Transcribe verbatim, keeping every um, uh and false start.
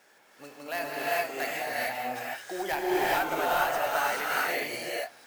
มึงมึงแรกมึงแรกแต่กูอยากอยู่บ้านธรรมดาสบายเลย